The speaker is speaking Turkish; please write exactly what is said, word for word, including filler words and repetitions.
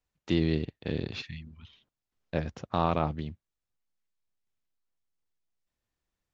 diye bir e, şeyim var. Evet, ağır abiyim.